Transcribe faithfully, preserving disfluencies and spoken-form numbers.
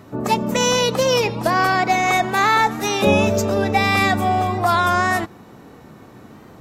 Take me deeper than my feet would ever want.